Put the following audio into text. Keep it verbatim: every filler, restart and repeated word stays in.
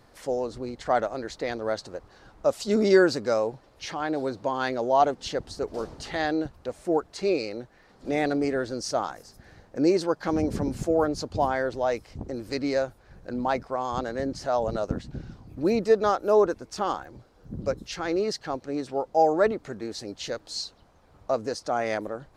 as we try to understand the rest of it. A few years ago, China was buying a lot of chips that were ten to fourteen nanometers in size. And these were coming from foreign suppliers like NVIDIA and Micron and Intel and others. We did not know it at the time, but Chinese companies were already producing chips of this diameter